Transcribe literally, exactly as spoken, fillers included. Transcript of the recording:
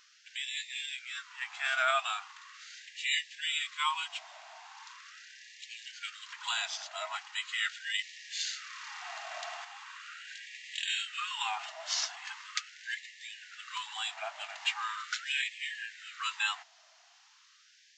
to be the, uh, get a kid out of carefree in college. With the classes, but I'd like to be carefree. Yeah, well, uh, let's see, I'm going to drink the wrong lane, but I'm going to turn right here and run down